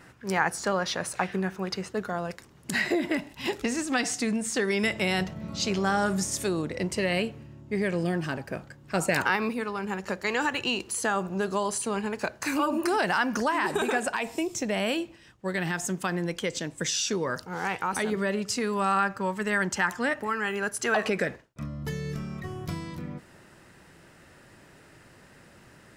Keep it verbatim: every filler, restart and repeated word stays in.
Yeah, it's delicious. I can definitely taste the garlic. This is my student, Serena, and she loves food. And today, you're here to learn how to cook. How's that? I'm here to learn how to cook. I know how to eat, so the goal is to learn how to cook. Oh, good. I'm glad, because I think today we're going to have some fun in the kitchen, for sure. All right, awesome. Are you ready to uh, go over there and tackle it? Born ready. Let's do it. Okay, good.